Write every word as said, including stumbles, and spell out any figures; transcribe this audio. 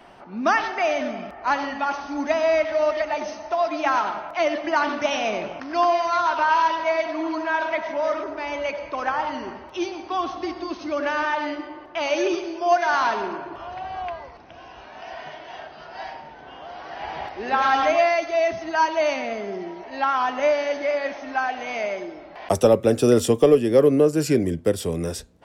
Manden al basurero de la historia el plan B. No avalen una reforma electoral inconstitucional e inmoral. La ley es la ley. La ley es la ley. Hasta la plancha del Zócalo llegaron más de cien mil personas.